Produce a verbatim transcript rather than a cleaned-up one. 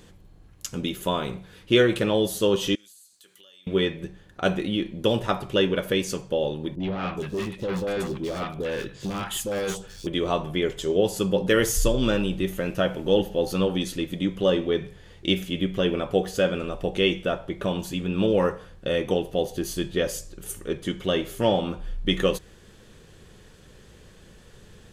and be fine. Here you can also choose to play with, uh, you don't have to play with a face-off ball. Would you have the digital ball? Would you have the smash ball? Would you have the virtuoso ball? There is so many different type of golf balls, and obviously if you do play with If you do play with a P O C seven and a P O C eight, that becomes even more uh, golf balls to suggest f to play from, because